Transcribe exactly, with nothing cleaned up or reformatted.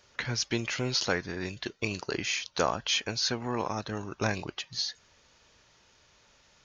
The book has been translated into English, Dutch and several other languages.